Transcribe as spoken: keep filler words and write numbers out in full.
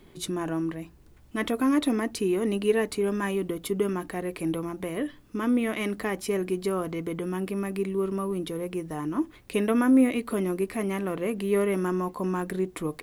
tich maromre. Ng'ato ka ng'ato matiyo nigi ratiro mar yudo chudo makare kendo maber, mamiyo en kaachiel gi joode bedo mangima gi luor mowinjore gi dhano, kendo mamiyo ikonyogi kanyalore gi yore mamoko mag ritruok